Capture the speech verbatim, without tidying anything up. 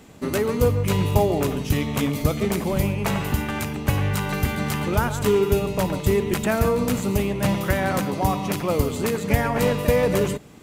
They were looking for the chicken plucking queen. Well, I stood up on my tippy toes, and me and that crowd were watching close. This gal had feathers.